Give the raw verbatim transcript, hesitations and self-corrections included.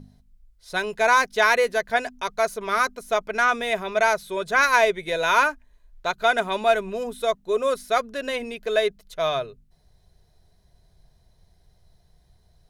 शङ्कराचार्य जखन अकस्मात् सपनामे हमरा सोझाँ आबि गेलाह तखन हमर मुँहसँ कोनो शब्द नहि निकलैत छल।